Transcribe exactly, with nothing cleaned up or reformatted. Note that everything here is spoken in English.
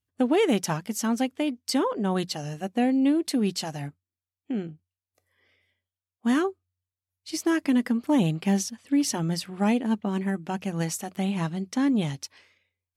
The way they talk, it sounds like they don't know each other, that they're new to each other. Hmm. Well, she's not going to complain because threesome is right up on her bucket list that they haven't done yet.